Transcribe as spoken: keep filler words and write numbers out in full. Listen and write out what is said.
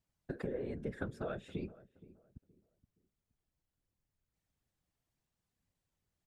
اوكي يدي خمسة وعشرين.